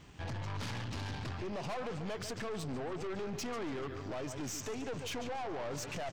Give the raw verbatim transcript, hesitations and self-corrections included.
In the heart of Mexico's northern interior lies the state of Chihuahua's capital.